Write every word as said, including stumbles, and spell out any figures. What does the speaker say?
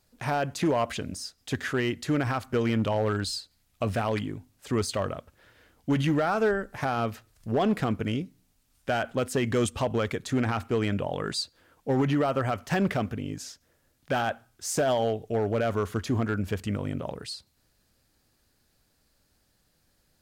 had two options to create two and a half billion dollars of value through a startup. Would you rather have one company that, let's say, goes public at two and a half billion dollars, or would you rather have ten companies that sell or whatever for two hundred fifty million dollars?